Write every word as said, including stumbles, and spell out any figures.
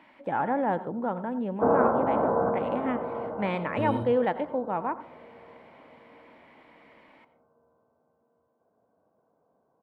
Chợ đó là cũng gần đó, nhiều món ngon với bạn cũng rẻ ha. Mà nãy ông ừ. kêu là cái khu Gò Vấp